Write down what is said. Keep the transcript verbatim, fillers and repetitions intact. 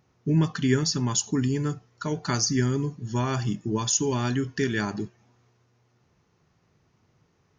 Uma criança masculina caucasiano varre o assoalho telhado.